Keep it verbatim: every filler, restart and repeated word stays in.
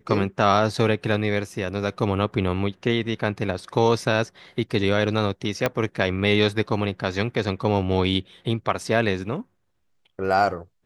Sí, Comentaba sobre que la universidad nos da como una opinión muy crítica ante las cosas y que yo iba a ver una noticia porque hay medios de comunicación que son como muy imparciales, ¿no? claro.